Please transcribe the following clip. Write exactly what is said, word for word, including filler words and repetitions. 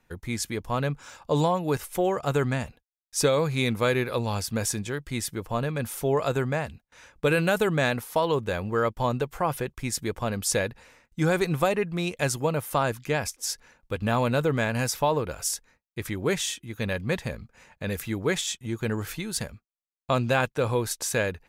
peace be upon him, along with four other men. So he invited Allah's messenger, peace be upon him, and four other men. But another man followed them, whereupon the Prophet, peace be upon him, said, "You have invited me as one of five guests, but now another man has followed us. If you wish, you can admit him, and if you wish, you can refuse him." On that the host said,